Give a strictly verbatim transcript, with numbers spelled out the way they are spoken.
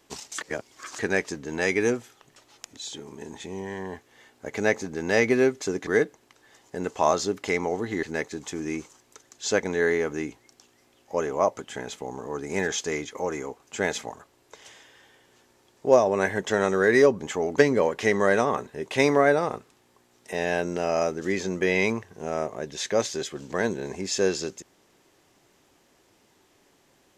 got connected to negative. Zoom in here. I connected the negative to the grid, and the positive came over here, connected to the secondary of the audio output transformer, or the interstage audio transformer. Well, when I turned on the radio control, bingo, it came right on. It came right on. And uh, the reason being, uh, I discussed this with Brendan. He says that